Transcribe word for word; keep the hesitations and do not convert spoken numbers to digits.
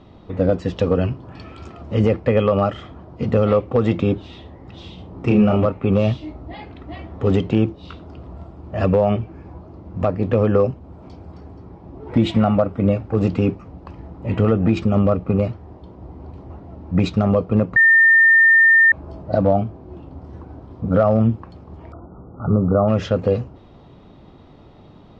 দেখার চেষ্টা করেন। এই যে একটা গেল আমার, এটা হলো পজিটিভ তিন নম্বর পিনে পজিটিভ, এবং বাকিটা হলো বিশ নম্বর পিনে পজিটিভ। এটা হলো বিশ নম্বর পিনে বিশ নম্বর পিনে এবং গ্রাউন্ড। আমি গ্রাউন্ডের সাথে